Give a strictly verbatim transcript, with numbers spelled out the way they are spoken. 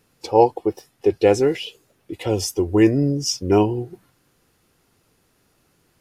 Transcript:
Talk with the desert because the winds know.